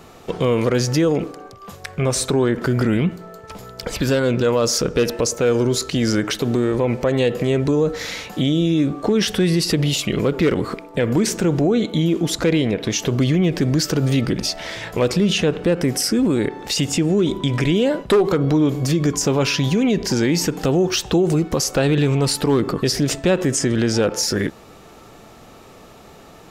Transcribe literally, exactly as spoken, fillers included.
в раздел настроек игры. Специально для вас опять поставил русский язык, чтобы вам понятнее было. И кое-что здесь объясню. Во-первых, быстрый бой и ускорение, то есть чтобы юниты быстро двигались. В отличие от пятой цивы, в сетевой игре то, как будут двигаться ваши юниты, зависит от того, что вы поставили в настройках. Если в пятой цивилизации